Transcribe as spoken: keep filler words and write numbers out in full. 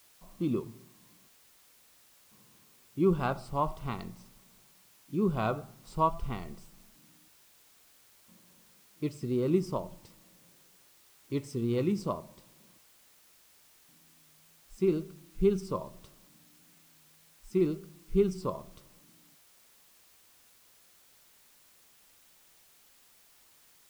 pillow. You have soft hands. You have soft hands. It's really soft. It's really soft. Silk feels soft. Silk feels soft.